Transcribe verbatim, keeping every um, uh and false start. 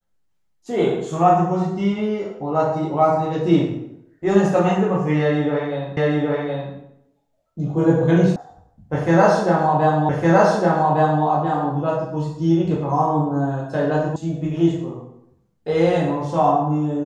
Sì, sono lati positivi o lati, o lati negativi. Io onestamente preferirei vivere, vivere in quell'epoca lì, perché adesso abbiamo, abbiamo- perché adesso abbiamo, abbiamo, abbiamo due lati positivi che però non, eh, cioè i lati ci impigriscono e non so, mi,